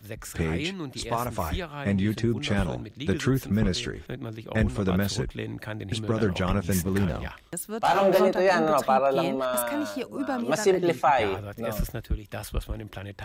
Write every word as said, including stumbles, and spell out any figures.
page, Spotify, and YouTube channel, The Truth Ministry, and for the message, his brother Jonathan Bellino. Parang ganito yan, no? Para lang ma- ma-simplify.